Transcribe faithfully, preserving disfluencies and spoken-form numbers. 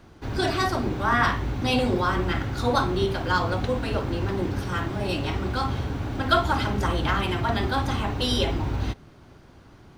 คือถ้าสมมติว่าในหนึ่งวันน่ะเขาหวังดีกับเราแล้วพูดประโยคนี้มาหนึ่งครั้งอะไรอย่างเงี้ยมันก็มันก็พอทำใจได้นะวันนั้นก็จะแฮปปี้อ่ะ